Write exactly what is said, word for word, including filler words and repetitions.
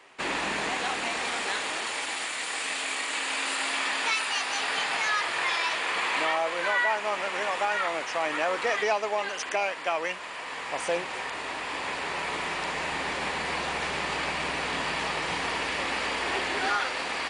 No, we're not going on. We're not going on a train now. We'll get the other one that's go going, I think.